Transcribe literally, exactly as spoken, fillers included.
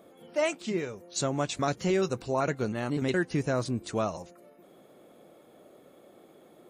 Thank you so much, Mateo the Plotagon Animator two thousand twelve.